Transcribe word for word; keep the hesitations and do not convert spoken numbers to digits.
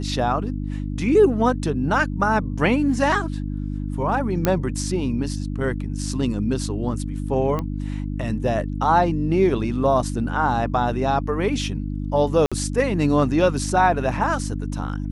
shouted. "Do you want to knock my brains out?" For I remembered seeing Missus Perkins sling a missile once before, and that I nearly lost an eye by the operation, although standing on the other side of the house at the time.